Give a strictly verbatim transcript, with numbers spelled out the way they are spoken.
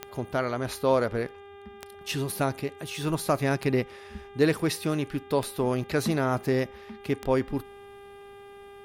contare la mia storia, perché ci sono state, ci sono state anche de, delle questioni piuttosto incasinate che poi purtroppo